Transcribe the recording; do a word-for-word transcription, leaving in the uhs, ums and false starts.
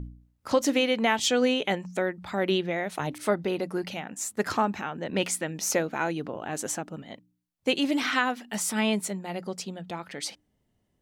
Cultivated naturally and third-party verified for beta-glucans, the compound that makes them so valuable as a supplement. They even have a science and medical team of doctors